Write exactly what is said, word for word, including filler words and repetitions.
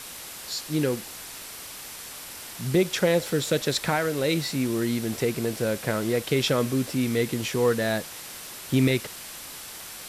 you know, big transfers such as Kyron Lacy were even taken into account. You had Kayshon Boutte making sure that he make